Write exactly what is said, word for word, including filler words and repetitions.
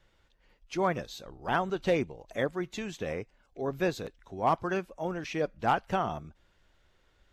Join us around the table every Tuesday or visit cooperative ownership dot com.